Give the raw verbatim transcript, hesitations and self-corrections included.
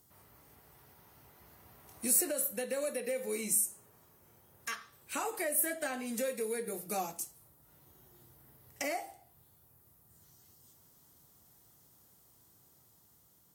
You see the, the, the way the devil is. How can Satan enjoy the word of God? Eh?